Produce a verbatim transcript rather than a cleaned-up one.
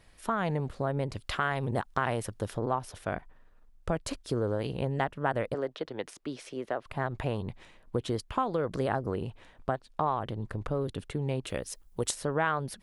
fine employment of time in the eyes of the philosopher, particularly in that rather illegitimate species of campaign, which is tolerably ugly, but odd and composed of two natures, which surrounds